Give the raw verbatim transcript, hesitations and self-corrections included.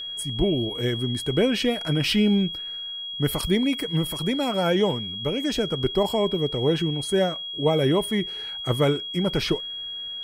ציבור, ומסתבר שאנשים מפחדים, מפחדים מהרעיון. ברגע שאתה בתוך האוטו ואתה רואה שהוא נוסע, וואלה יופי, אבל אם אתה שואל,